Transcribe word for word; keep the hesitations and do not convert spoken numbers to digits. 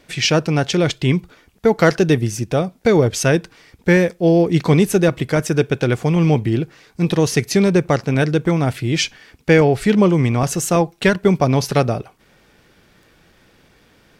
fișat în același timp pe o carte de vizită, pe website, pe o iconiță de aplicație de pe telefonul mobil, într-o secțiune de parteneri de pe un afiș, pe o firmă luminoasă sau chiar pe un panou stradal.